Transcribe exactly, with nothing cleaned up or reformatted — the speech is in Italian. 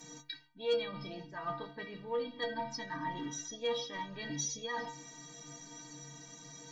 Viene utilizzato per i voli internazionali sia Schengen sia